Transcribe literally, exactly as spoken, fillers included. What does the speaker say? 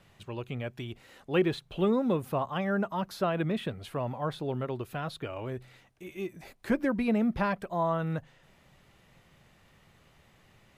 We're looking at the latest plume of uh, iron oxide emissions from ArcelorMittal Dofasco. It, it, could there be an impact on